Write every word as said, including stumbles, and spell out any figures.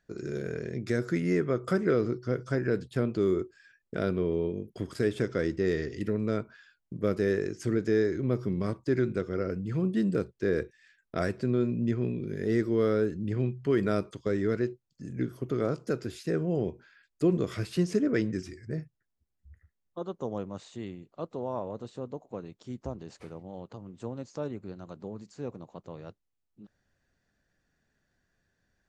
えー逆言えば彼らはか彼らでちゃんとあの国際社会でいろんな場でそれでうまく回ってるんだから、日本人だって相手の日本英語は日本っぽいなとか言われることがあったとしても、どんどん発信すればいいんですよね。あだと思いますし、あとは私はどこかで聞いたんですけども、多分情熱大陸でなんか同時通訳の方をやっ